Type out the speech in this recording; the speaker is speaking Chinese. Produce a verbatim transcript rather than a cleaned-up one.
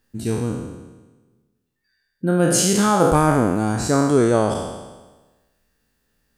结婚。那么其他的八种呢，相对要